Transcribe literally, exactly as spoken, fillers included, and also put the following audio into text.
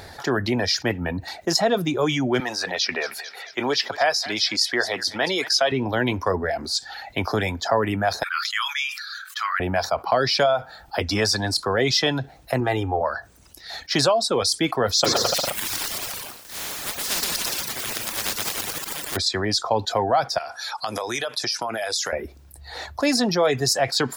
Doctor Adina Schmidman is head of the O U Women's Initiative, in which capacity she spearheads many exciting learning programs, including Torah Mecha Yomi, Torah Mecha Parsha, Ideas and Inspiration, and many more. She's also a speaker of a series called Torata on the lead up to Shmona Esrei. Please enjoy this excerpt